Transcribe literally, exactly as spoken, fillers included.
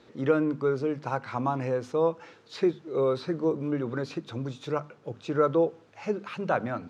이런 것을 다 감안해서 세, 어, 세금을 이번에 세, 정부 지출을 억지로라도 해, 한다면